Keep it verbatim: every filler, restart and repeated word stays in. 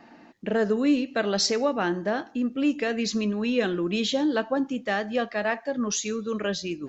Reduir, per la seua banda, implica disminuir en l'origen, la quantitat i el caràcter nociu d'un residu.